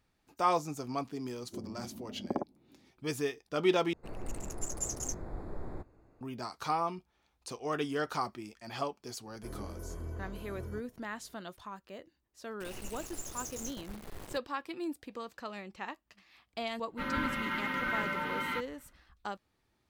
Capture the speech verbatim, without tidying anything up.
thousands of monthly meals for the less fortunate. Visit w w w dot com to order your copy and help this worthy cause. I'm here with Ruth Masfun of Pocket. So Ruth, what does Pocket mean? So Pocket means people of color in tech, and what we do is we amplify the voices of